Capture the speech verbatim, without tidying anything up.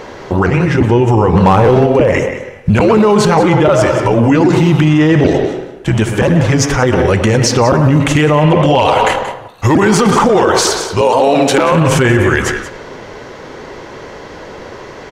Range of over a mile away. No one knows how he does it, but will he be able to defend his title against our new kid on the block, who is, of course, the hometown favorite?